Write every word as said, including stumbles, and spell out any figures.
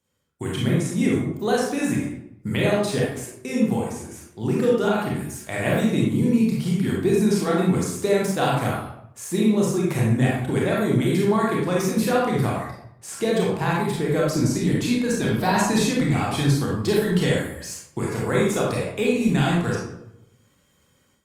which makes you less busy. Mail checks, invoices, legal documents, and everything you need to keep your business running with Stamps dot com. Seamlessly connect with every major marketplace and shopping cart. Schedule package pickups and see your cheapest and fastest shipping options from different carriers with rates up to eighty-nine percent.